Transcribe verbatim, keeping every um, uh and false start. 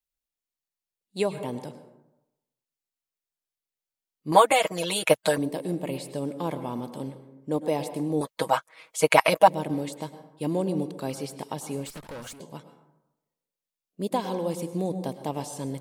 Johdanto. Moderni liiketoimintaympäristö on arvaamaton, nopeasti muuttuva sekä epävarmoista ja monimutkaisista asioista koostuva. Mitä haluaisit muuttaa tavassanne